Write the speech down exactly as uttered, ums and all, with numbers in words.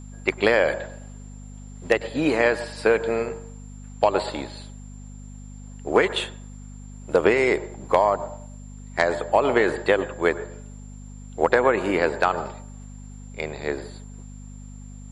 declared that he has certain policies which, the way God has always dealt with whatever he has done in his